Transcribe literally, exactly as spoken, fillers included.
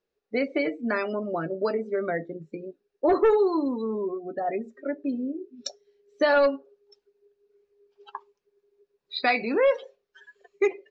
This is nine one one. What is your emergency? Ooh, that is creepy. So, should I do this?